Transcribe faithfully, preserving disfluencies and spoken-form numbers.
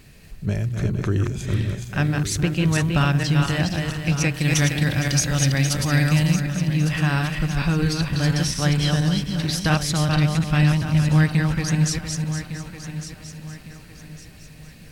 Man couldn't breathe. I'm speaking with Bob Judith, Executive Director of Disability Rights Oregon. You have proposed legislation to stop solitary confinement in Oregon prisons.